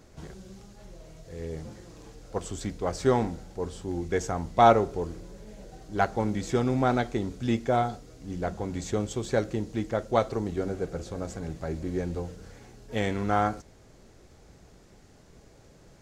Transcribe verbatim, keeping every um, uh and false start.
eh, por su situación, por su desamparo, por la condición humana que implica y la condición social que implica cuatro millones de personas en el país viviendo en una